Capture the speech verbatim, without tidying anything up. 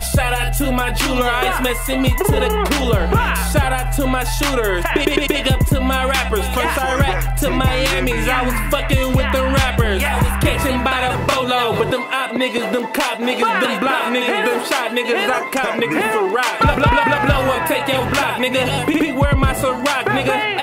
Shout out to my jeweler, ice man send me to the cooler. Shout out to my shooters, big, big, big up to my rappers. From Iraq to Miami's, I was fucking with them rappers. Catching by the bolo, but them op niggas, them cop niggas, them block niggas, them shot niggas, I cop niggas for rock. Blow, blow, blow, blow up, take your block, nigga. Be where my Ciroc, nigga.